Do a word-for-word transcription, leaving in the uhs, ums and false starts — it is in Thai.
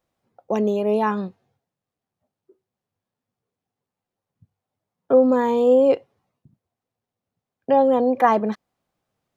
วันนี้หรือยัง? รู้ไหม เรื่องนั้นกลายเป็น